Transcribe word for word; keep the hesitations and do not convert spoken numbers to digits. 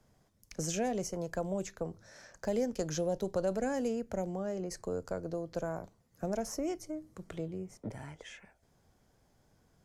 Сжались они комочком, коленки к животу подобрали и промаялись кое-как до утра. А на рассвете поплелись дальше.